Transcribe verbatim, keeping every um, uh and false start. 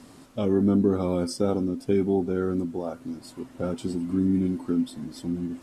I remember how I sat on the table there in the blackness, with patches of green and crimson swimming before